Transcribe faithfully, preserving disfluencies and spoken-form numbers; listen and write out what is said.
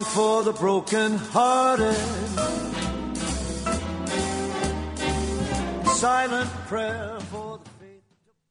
For the broken-hearted, silent prayer for the